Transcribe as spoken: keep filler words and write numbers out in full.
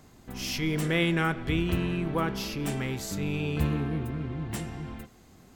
She may not be what she may seem.